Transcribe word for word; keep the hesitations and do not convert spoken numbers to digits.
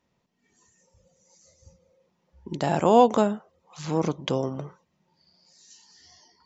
дорога в роддом